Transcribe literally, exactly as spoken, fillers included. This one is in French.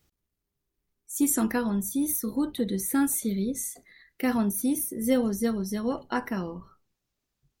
six cent quarante-six route de Saint-Cirice, quarante-six, zéro zéro zéro à Cahors